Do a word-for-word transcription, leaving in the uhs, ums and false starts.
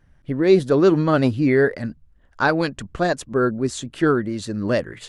He raised a little money here, and I went to Plattsburgh with securities and letters.